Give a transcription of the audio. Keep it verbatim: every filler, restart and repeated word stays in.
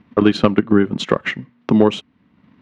at least some degree of instruction. The more